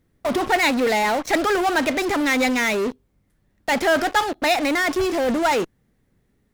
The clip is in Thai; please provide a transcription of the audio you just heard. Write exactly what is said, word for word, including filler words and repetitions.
ทุกแผนกอยู่แล้วฉันก็รู้ว่ามาร์เก็ตติ้งทำงานยังไงแต่เธอก็ต้องเป๊ะในหน้าที่เธอด้วย